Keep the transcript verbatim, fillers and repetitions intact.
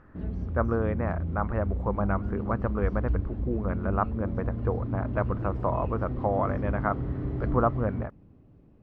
จำเลยเนี่ยนำพยานบุคคลมานำสืบว่าจำเลยไม่ได้เป็นผู้กู้เงินและรับเงินไปจากโจทก์นะแต่บริษัทสบริษัทพอะไรเนี่ยนะครับเป็นผู้รับเงินเนี่ย